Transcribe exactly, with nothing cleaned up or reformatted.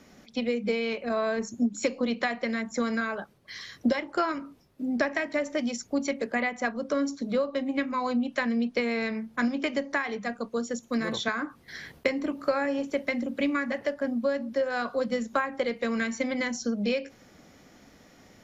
perspective de uh, securitate națională. Doar că toată această discuție pe care ați avut-o în studio, pe mine m-au uimit anumite, anumite detalii, dacă pot să spun așa, pentru că este pentru prima dată când văd o dezbatere pe un asemenea subiect